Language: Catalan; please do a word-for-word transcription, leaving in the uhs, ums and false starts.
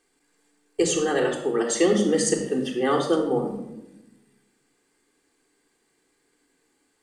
És una de les poblacions més septentrionals del món.